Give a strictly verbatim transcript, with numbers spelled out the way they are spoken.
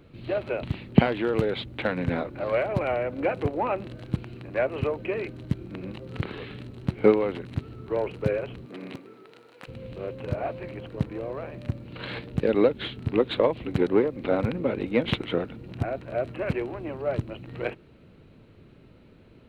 Yes, sir. How's your list turning out? Uh, well, I haven't got but one, and that was okay. Mm-hmm. Who was it? Ross Bass. Mm-hmm. But uh, I think it's going to be all right. It looks looks awfully good. We haven't found anybody against us, hardly. I, I tell you, when you're right, Mister President.